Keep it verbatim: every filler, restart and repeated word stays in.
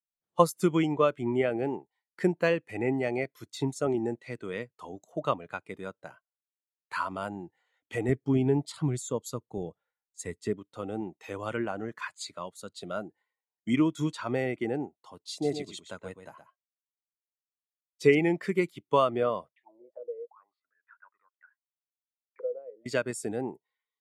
허스트 부인과 빅리 양은 큰딸 베넷 양의 부침성 있는 태도에 더욱 호감을 갖게 되었다. 다만 베넷 부인은 참을 수 없었고 셋째부터는 대화를 나눌 가치가 없었지만 위로 두 자매에게는 더 친해지고 싶다고 했다. 제이는 크게 기뻐하며 빅리 자매의 관심을 받아들였다. 그러나 엘리자베스는